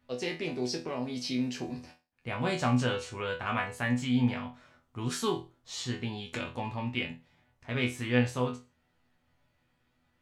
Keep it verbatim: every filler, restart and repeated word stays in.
这些病毒是不容易清除。两位长者除了打满三剂疫苗，茹素是另一个共通点。台北慈院搜